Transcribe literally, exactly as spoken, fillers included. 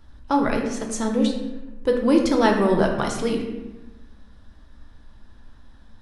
All right, said Sanders, but wait till I've rolled up my sleeve.